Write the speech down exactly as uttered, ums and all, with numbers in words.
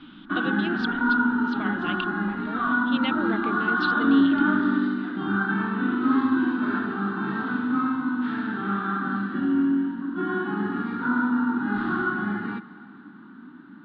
of amusement, as far as I can remember. He never recognized the need.